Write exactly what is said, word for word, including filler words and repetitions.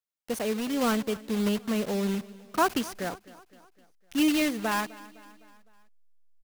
because I really wanted to make my own coffee scrub. Few years back,